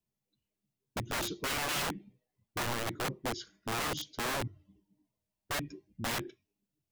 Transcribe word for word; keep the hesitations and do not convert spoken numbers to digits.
It was only when I got this close to it that